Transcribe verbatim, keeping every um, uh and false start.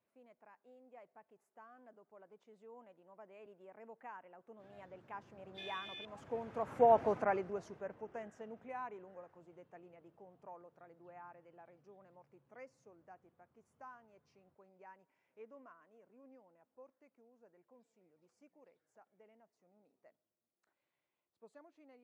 Fine tra India e Pakistan dopo la decisione di Nuova Delhi di revocare l'autonomia del Kashmir indiano. Primo scontro a fuoco tra le due superpotenze nucleari lungo la cosiddetta linea di controllo tra le due aree della regione. Morti tre soldati pakistani e cinque indiani. E domani riunione a porte chiuse del Consiglio di sicurezza delle Nazioni Unite. Spostiamoci negli